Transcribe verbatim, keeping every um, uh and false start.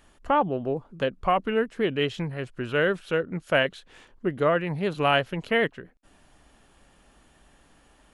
probable that popular tradition has preserved certain facts regarding his life and character.